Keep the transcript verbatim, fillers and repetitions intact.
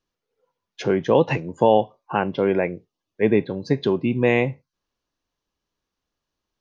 除咗停課限聚令，你哋仲識做啲咩？